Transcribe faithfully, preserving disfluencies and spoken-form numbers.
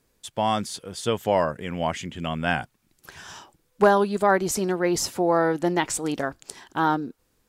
response so far in Washington on that? Well, you've already seen a race for the next leader. Um,